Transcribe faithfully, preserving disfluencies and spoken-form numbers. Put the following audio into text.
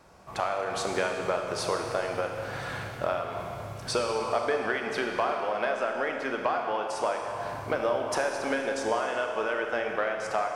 Tyler and some guys about this sort of thing, but um, so I've been reading through the Bible, and as I'm reading through the Bible, it's like, man, the Old Testament, it's lining up with everything Brad's talking